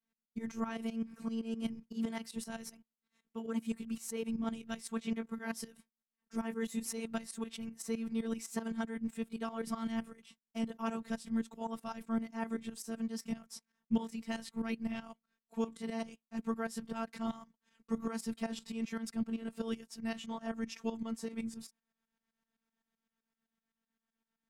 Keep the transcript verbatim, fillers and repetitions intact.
You're driving, cleaning, and even exercising. But what if you could be saving money by switching to Progressive? Drivers who save by switching save nearly seven hundred fifty dollars on average, and auto customers qualify for an average of seven discounts. Multitask right now. Quote today at Progressive dot com. Progressive Casualty Insurance Company and affiliates. National average twelve-month savings of